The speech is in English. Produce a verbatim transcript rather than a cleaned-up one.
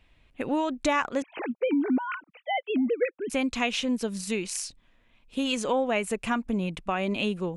It will doubtless have been remarked that in the representations of Zeus, he is always accompanied by an eagle.